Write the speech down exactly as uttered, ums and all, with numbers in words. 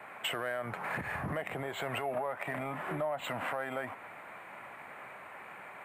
around, mechanisms all working nice and freely.